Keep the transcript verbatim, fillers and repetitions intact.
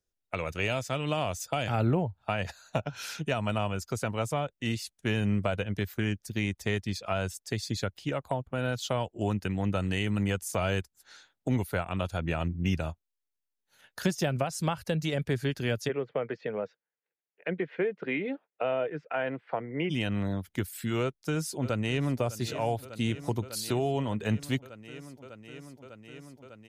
Hallo Andreas, hallo Lars, hi. Hallo. Hi. Ja, mein Name ist Christian Bresser. Ich bin bei der M P Filtri tätig als technischer Key Account Manager und im Unternehmen jetzt seit ungefähr anderthalb Jahren wieder. Christian, was macht denn die M P Filtri? Erzähl uns mal ein bisschen was. M P Filtri äh, ist ein familiengeführtes Unternehmen, das sich auf die Produktion und Entwicklung